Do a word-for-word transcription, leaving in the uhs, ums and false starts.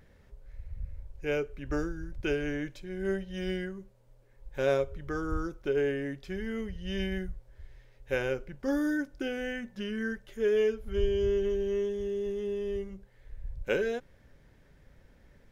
Happy birthday to you. Happy birthday to you. Happy birthday, dear Kevin.